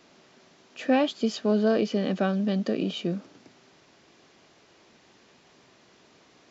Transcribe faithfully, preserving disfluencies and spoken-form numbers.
thrash disposal is an environmental issue